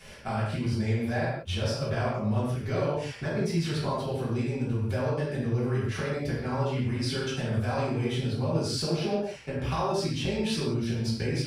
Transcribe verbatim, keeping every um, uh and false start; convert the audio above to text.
Uh, he was named that just about a month ago. That means he's responsible for leading the development and delivery of training, technology, research, and evaluation, as well as social and policy change solutions based